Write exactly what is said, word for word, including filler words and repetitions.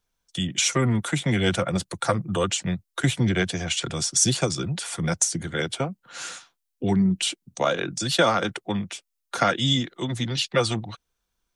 die schönen Küchengeräte eines bekannten deutschen Küchengeräteherstellers sicher sind, vernetzte Geräte. Und weil Sicherheit und K I irgendwie nicht mehr so